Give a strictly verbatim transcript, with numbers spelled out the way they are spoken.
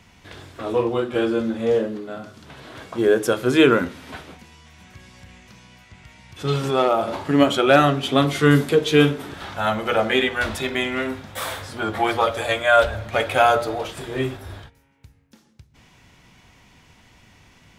A lot of work goes in here, and uh, yeah, that's our physio room. So this is uh, pretty much a lounge, lunchroom, kitchen. Um, we've got our meeting room, team meeting room. This is where the boys like to hang out and play cards or watch T V.